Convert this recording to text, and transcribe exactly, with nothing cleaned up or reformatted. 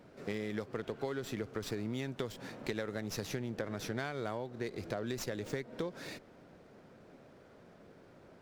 Eh, los protocolos y los procedimientos que la Organización Internacional, la O C D E, establece al efecto.